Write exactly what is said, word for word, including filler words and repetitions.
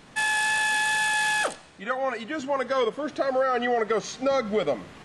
You don't want to, you just want to go, the first time around, you want to go snug with them.